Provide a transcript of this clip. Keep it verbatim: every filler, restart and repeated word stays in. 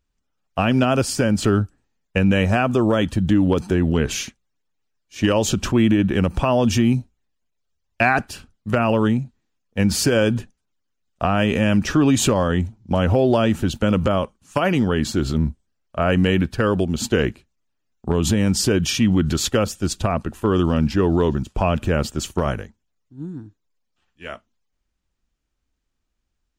I'm not a censor, and they have the right to do what they wish. She also tweeted an apology at Valerie and said, I am truly sorry. My whole life has been about fighting racism. I made a terrible mistake. Roseanne said she would discuss this topic further on Joe Rogan's podcast this Friday. Mm. Yeah.